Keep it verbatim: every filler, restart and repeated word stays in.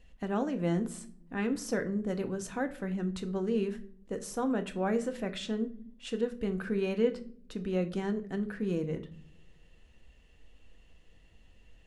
At all events, I am certain that it was hard for him to believe that so much wise affection should have been created to be again uncreated.